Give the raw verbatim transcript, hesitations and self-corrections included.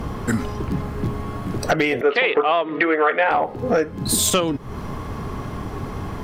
I mean, that's okay, what we're um, doing right now. I... So,